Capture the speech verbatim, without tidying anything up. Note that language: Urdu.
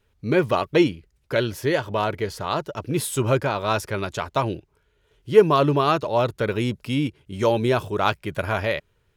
میں واقعی کل سے اخبار کے ساتھ اپنی صبح کا آغاز کرنا چاہتا ہوں۔ یہ معلومات اور ترغیب کی یومیہ خوراک کی طرح ہے۔